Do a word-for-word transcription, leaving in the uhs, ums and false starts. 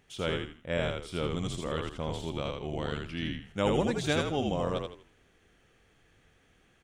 site at uh, minnesota arts council dot org. Now, one example, Mara,